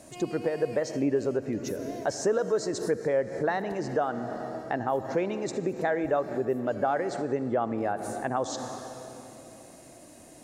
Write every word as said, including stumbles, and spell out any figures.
to prepare the best leaders of the future. A syllabus is prepared, planning is done, and how training is to be carried out within madaris, within jamiyat, and how